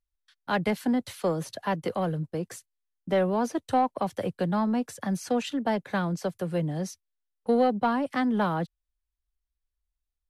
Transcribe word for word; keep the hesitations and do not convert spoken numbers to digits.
A definite first at the Olympics, there was a talk of the economics and social backgrounds of the winners, who were by and large